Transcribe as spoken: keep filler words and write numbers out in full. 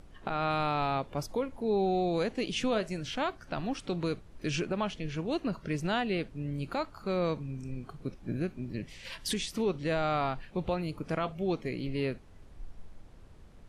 А, поскольку это еще один шаг к тому, чтобы домашних животных признали не как какое-то существо для выполнения какой-то работы или